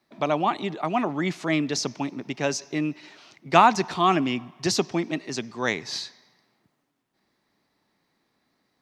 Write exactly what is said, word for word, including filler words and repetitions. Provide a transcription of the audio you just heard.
But I want you to, I want to reframe disappointment, because in God's economy, disappointment is a grace.